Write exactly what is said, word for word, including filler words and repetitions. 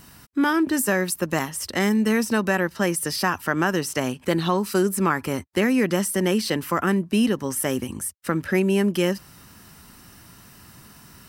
Mom deserves the best, and there's no better place to shop for Mother's Day than Whole Foods Market. They're your destination for unbeatable savings, from premium gifts